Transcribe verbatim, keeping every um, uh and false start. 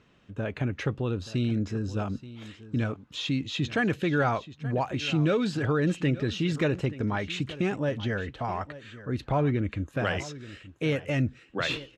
the kind of triplet of scenes is, um, you know, she she's trying to figure out why. She knows that her instinct is she's got to take the mic. She can't let Jerry talk, or he's probably going to confess. Right. And, and right. She,